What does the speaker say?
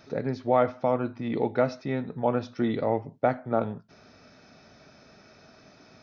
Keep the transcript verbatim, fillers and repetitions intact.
and his wife founded the Augustinian monastery of Backnang.